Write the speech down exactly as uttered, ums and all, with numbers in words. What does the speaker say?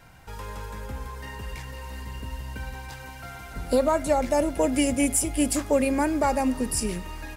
এবার জর্দার উপর দিয়ে দিচ্ছি কিছু পরিমাণ বাদাম কুচি।